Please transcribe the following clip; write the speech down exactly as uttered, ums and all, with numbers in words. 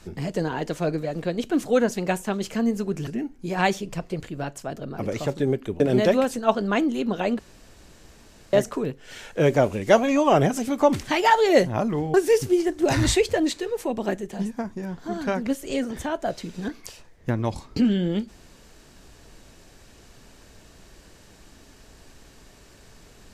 Hätte eine alte Folge werden können. Ich bin froh, dass wir einen Gast haben. Ich kann den so gut... Den? Ja, ich habe den privat zwei, dreimal Aber getroffen. Ich habe den mitgebracht. Den ja, du hast ihn auch in mein Leben reingebracht. Er ist cool. Äh, Gabriel. Gabriel Joran, herzlich willkommen. Hi Gabriel. Hallo. Du siehst, wie du eine schüchterne Stimme vorbereitet hast. Ja, ja, guten ah, Tag. Du bist eh so ein zarter Typ, ne? Ja, noch.